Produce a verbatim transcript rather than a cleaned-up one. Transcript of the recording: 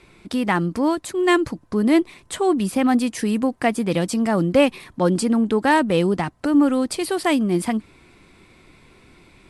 경기 남부, 충남 북부는 초미세먼지 주의보까지 내려진 가운데 먼지 농도가 매우 나쁨으로 치솟아 있는 상태.